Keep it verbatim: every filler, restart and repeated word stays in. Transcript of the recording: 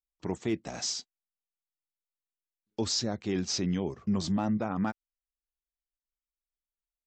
profetas. O sea que el Señor nos manda a amar.